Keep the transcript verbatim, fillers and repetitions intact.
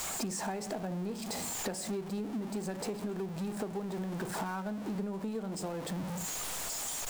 Dies heißt aber nicht, dass wir die mit dieser Technologie verbundenen Gefahren ignorieren sollten.